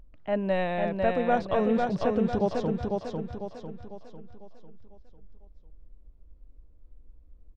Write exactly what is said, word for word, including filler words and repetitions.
En, uh, en Patrick was uh, ontzettend, ontzettend trots op. Trots op.